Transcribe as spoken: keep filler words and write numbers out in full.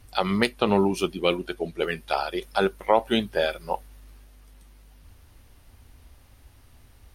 ammettono l'uso di valute complementari al proprio interno.